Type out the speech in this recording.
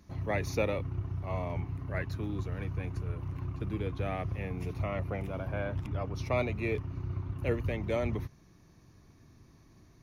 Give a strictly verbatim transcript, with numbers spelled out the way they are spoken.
right setup, um, right tools or anything to, to do the job in the time frame that I had. I was trying to get everything done before